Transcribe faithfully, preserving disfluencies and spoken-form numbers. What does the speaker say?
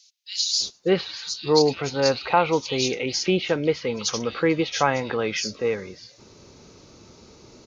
This rule preserves causality, a feature missing from the previous triangulation theories.